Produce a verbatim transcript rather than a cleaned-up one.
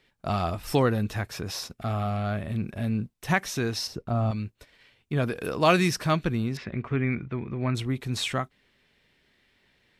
uh, Florida and Texas. Uh, and, and Texas, um, you know, the, a lot of these companies, including the, the ones Reconstruct,